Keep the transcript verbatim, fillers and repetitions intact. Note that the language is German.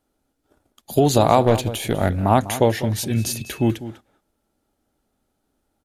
Rosa arbeitet für ein Marktforschungsinstitut.